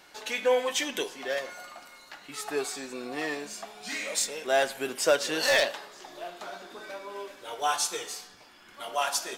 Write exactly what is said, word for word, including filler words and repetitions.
Keep doing what you do. See that? He's still seasoning his. That's it. Last bit of touches. Yeah. Now watch this. Now watch this.